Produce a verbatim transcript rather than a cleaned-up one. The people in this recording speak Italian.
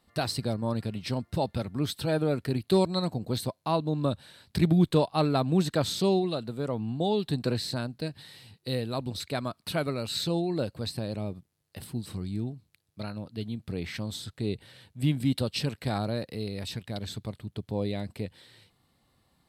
fantastica armonica di John Popper, Blues Traveler, che ritornano con questo album tributo alla musica soul, davvero molto interessante. Eh, l'album si chiama Traveler Soul, questa era A Fool for You, brano degli Impressions, che vi invito a cercare e a cercare soprattutto poi anche